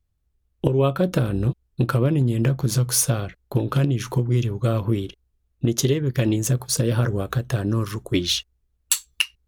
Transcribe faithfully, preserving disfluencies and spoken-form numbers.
Olwakataano nkaba ninyenda kuza kusaara konka nijuka obwire bwahwire. Nikireebeka ninza kuzayo ha Rwakataano oru rukwija.